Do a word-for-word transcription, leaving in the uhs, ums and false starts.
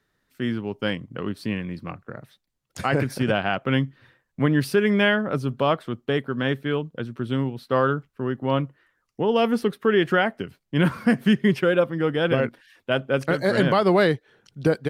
feasible thing that we've seen in these mock drafts. I could see that happening. When you're sitting there as a Bucs with Baker Mayfield as your presumable starter for week one, Will Levis looks pretty attractive. You know, if you can trade up and go get him, right. that that's good. And, and by the way, D-